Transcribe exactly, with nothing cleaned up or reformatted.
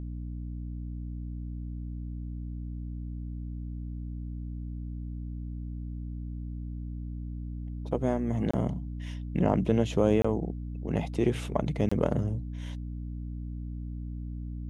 طب يا عم احنا نلعب لنا شوية و... ونحترف وبعد كده نبقى